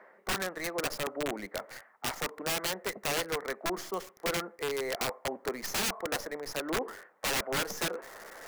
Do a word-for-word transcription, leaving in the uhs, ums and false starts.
pone en riesgo la salud pública. Afortunadamente, esta vez los recursos fueron eh, autorizados por la Seremi de Salud para poder ser